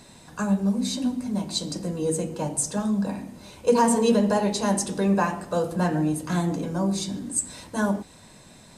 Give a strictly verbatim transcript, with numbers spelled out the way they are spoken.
our emotional connection to the music gets stronger. It has an even better chance to bring back both memories and emotions. Now,